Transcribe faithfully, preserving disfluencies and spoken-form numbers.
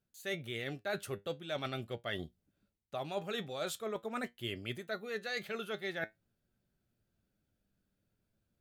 ସେ ଗେମ୍‌ଟା ଛୋଟ ପିଲାମାନଙ୍କ ପାଇଁ। ତମ ଭଳି ବୟସ୍କ ଲୋକମାନେ କେମିତି ତାକୁ ଏଯାଏ ଖେଳୁଛ କେଜାଣି?